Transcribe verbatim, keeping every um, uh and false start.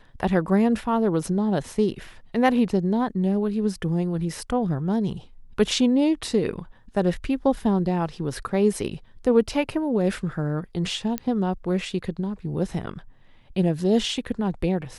that her grandfather was not a thief, and that he did not know what he was doing when he stole her money. But she knew, too, that if people found out he was crazy, they would take him away from her and shut him up where she could not be with him. And of this she could not bear to